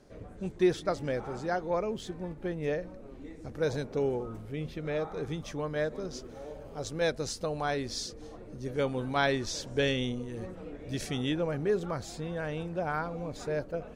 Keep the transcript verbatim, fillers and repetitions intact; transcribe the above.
um terço das metas. E agora o segundo P N E apresentou vinte metas, vinte e uma metas. As metas estão mais, digamos, mais bem definidas, mas mesmo assim ainda há uma certa